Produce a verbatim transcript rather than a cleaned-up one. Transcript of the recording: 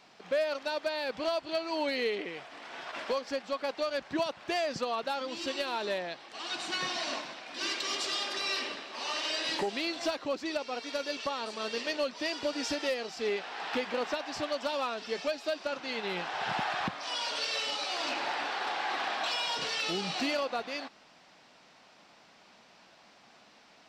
Bernabé, proprio lui, forse il giocatore più atteso a dare un segnale. Comincia così la partita del Parma, nemmeno il tempo di sedersi, che i Crociati sono già avanti, e questo è il Tardini. Un tiro da dentro.